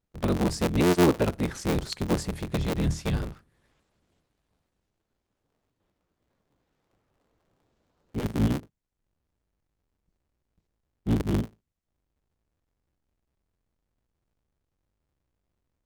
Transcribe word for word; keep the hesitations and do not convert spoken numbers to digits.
para você mesmo ou para terceiros que você fica gerenciando? Uhum, uhum,